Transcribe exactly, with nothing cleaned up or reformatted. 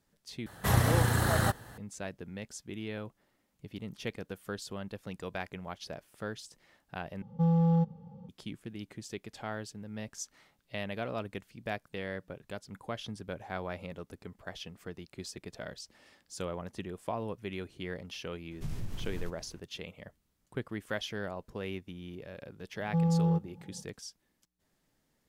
two inside the mix video. If you didn't check out the first one, definitely go back and watch that first. Uh, and E Q for the acoustic guitars in the mix. And I got a lot of good feedback there, but got some questions about how I handled the compression for the acoustic guitars. So I wanted to do a follow-up video here and show you show you the rest of the chain here. Quick refresher, I'll play the, uh, the track and solo the acoustics.